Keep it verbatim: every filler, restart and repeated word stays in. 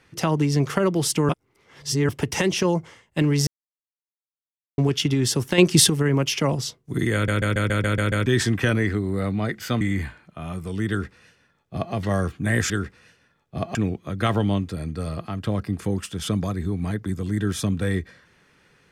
tell these incredible stories of potential and resilience in what you do. So thank you so very much, Charles. We uh, Jason Kenney, who uh, might some be uh, the leader uh, of our national uh, government, and uh, I'm talking, folks, to somebody who might be the leader someday